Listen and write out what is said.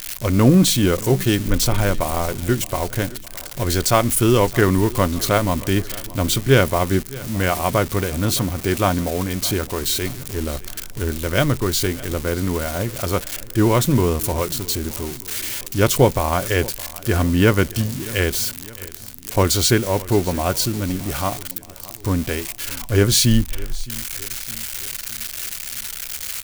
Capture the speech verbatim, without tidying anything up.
Og nogen siger, okay, men så har jeg bare løs bagkant. Og hvis jeg tager den fede opgave nu og koncentrerer mig om det, så bliver jeg bare ved med at arbejde på det andet, som har deadline i morgen, indtil jeg går i seng, eller øh, lad være med at gå i seng, eller hvad det nu er. Ikke? Altså, det er jo også en måde at forholde sig til det på. Jeg tror bare, at det har mere værdi at holde sig selv op på, hvor meget tid man egentlig har på en dag. Og jeg vil sige,